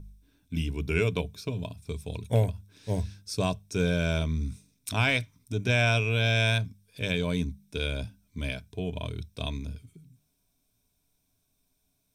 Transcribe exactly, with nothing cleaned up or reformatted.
liv och död också, va, för folk. Ja, va? Ja. Så att eh, nej, det där eh, är jag inte med på, va, utan